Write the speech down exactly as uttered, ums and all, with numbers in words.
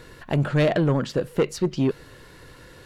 and create a launch that fits with you.